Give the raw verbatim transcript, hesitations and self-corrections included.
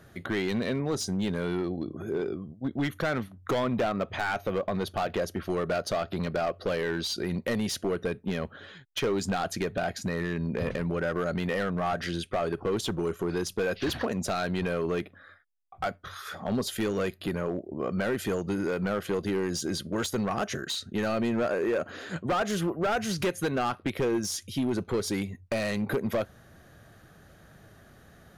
Agree. And and listen, you know, uh, we, we've kind of gone down the path of on this podcast before about talking about players in any sport that, you know, chose not to get vaccinated and, and whatever. I mean, Aaron Rodgers is probably the poster boy for this. But at this point in time, you know, like, I almost feel like, you know, Merrifield, uh, Merrifield here is, is worse than Rodgers. You know, I mean, uh, yeah, Rodgers Rodgers gets the knock because he was a pussy and couldn't fuck